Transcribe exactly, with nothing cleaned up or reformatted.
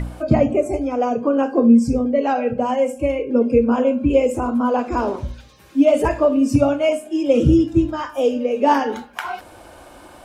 Lo que hay que señalar con la Comisión de la Verdad es que lo que mal empieza, mal acaba. Y esa comisión es ilegítima e ilegal.